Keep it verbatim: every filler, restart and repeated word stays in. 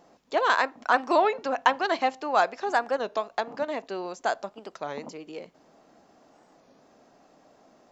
Yeah lah, I'm I'm going to I'm gonna have to what because I'm gonna talk I'm gonna have to start talking to clients already eh.